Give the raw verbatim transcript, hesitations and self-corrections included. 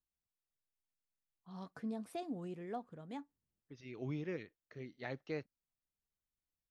아, 그냥 생 오이를 넣어, 그러면? 그지? 오이를 그 얇게